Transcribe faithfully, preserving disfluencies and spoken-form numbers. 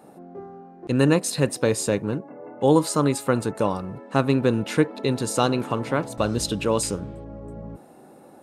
In the next Headspace segment, all of Sunny's friends are gone, having been tricked into signing contracts by Mister Jawsome.